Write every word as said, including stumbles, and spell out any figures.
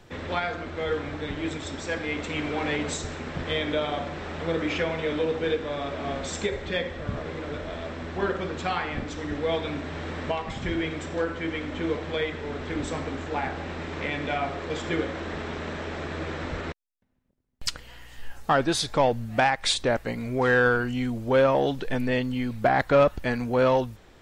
Plasma cutter, and we're going to be using some seventy eighteen one eighths, and uh, I'm going to be showing you a little bit of a, a skip tech, or you know, uh, where to put the tie-ins when you're welding box tubing, square tubing to a plate or to something flat. And uh, let's do it. All right, this is called backstepping, where you weld and then you back up and weld